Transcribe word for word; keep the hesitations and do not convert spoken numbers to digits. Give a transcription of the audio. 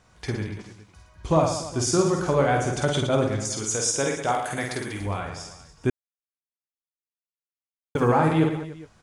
Plus, the silver color adds a touch of elegance to its aesthetic. Connectivity-wise, the variety of